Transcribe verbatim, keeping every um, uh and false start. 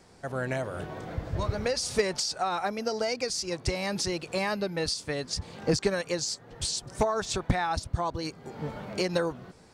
Ever and ever. Well, the Misfits, uh, I mean, the legacy of Danzig and the Misfits is gonna is far surpassed probably in their